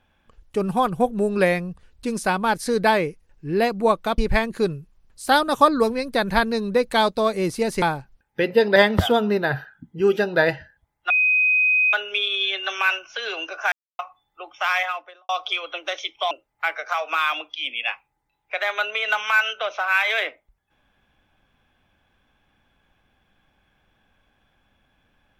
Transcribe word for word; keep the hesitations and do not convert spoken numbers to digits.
จนฮ้อน หกโมงแลงจึงสามารถซื้อได้และบวกกับที่แพงขึ้นสาวนครหลวงเวียงจันทน์ท่านหนึ่งได้กล่าวต่อเอเชียเสียเป็นจังแดงช่วงนี้น่ะอยู่จังได๋มันมีน้ำมันซื้อมันก็ใครลูกชายเฮาไปรอคิวตั้งแต่สิบสองอ่ะก็เข้ามาเมื่อกี้นี่น่ะก็ได้มันมีน้ำมันตัวสหายเอ้ย